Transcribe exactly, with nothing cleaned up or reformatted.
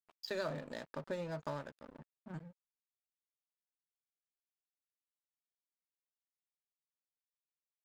違うよね。やっぱ国が変わるとね。うん。